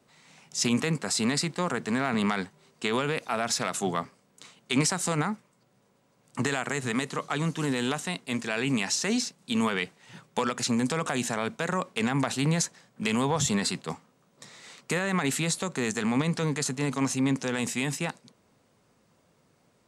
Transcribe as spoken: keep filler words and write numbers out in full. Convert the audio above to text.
Se intenta sin éxito retener al animal, que vuelve a darse a la fuga. En esa zona de la red de metro hay un túnel de enlace entre la línea seis y nueve, por lo que se intentó localizar al perro en ambas líneas, de nuevo sin éxito. Queda de manifiesto que desde el momento en que se tiene conocimiento de la incidencia,